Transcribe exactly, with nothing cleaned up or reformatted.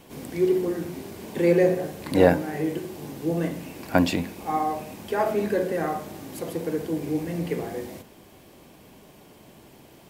Beautiful trailer है married women. हाँ जी, आ, क्या फील करते हैं आप? सबसे पहले तो वुमेन के बारे में